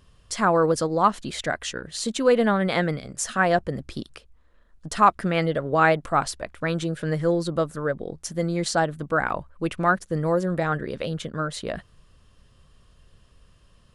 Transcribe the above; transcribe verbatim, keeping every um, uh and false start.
tower was a lofty structure situated on an eminence high up in the peak. The top commanded a wide prospect ranging from the hills above the Ribble to the near side of the Brow, which marked the northern boundary of ancient Mercia.